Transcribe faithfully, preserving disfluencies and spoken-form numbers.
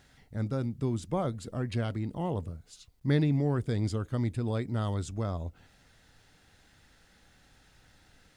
And then those bugs are jabbing all of us. Many more things are coming to light now as well.